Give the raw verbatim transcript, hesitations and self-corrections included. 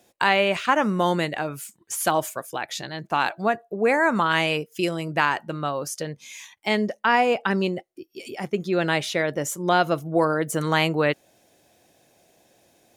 I had a moment of self-reflection and thought, what, where am I feeling that the most? And, and I, I mean, I think you and I share this love of words and language.